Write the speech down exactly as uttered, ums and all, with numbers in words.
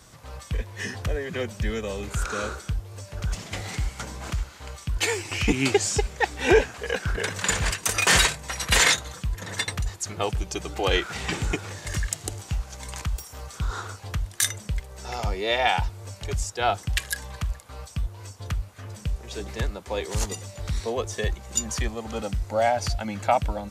I don't even know what to do with all this stuff. Jeez. It's melted to the plate. Oh yeah, good stuff. There's a dent in the plate where the bullets hit. You can see a little bit of brass, I mean copper on